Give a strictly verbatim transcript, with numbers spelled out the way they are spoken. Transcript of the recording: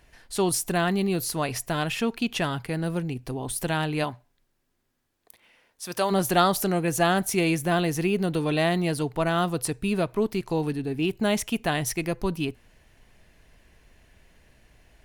so odstranjeni od svojih staršev, ki čakajo na vrnitev v Avstralijo. Svetovna zdravstvena organizacija je izdala izredno dovoljenje za uporabo cepiva proti kovidu devetnajst kitajskega podjetja